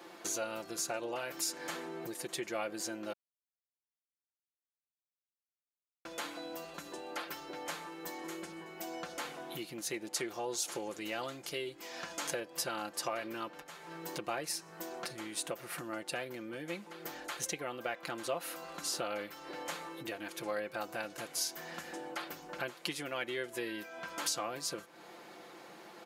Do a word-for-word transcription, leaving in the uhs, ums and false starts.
Uh, the satellites with the two drivers and the you can see the two holes for the Allen key that uh, tighten up the base to stop it from rotating and moving. The sticker on the back comes off, so you don't have to worry about that. That's that gives you an idea of the size of